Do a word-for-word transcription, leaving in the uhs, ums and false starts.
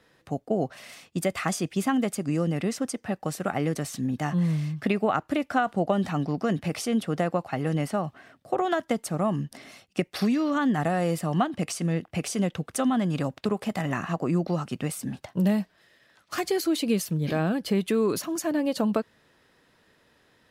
보고 이제 다시 비상대책위원회를 소집할 것으로 알려졌습니다. 음. 그리고 아프리카 보건당국은 백신 조달과 관련해서 코로나 때처럼 이게 부유한 나라에서만 백신을, 백신을 독점하는 일이 없도록 해달라 하고 요구하기도 했습니다. 네, 화재 소식이 있습니다. 제주 성산항의 정박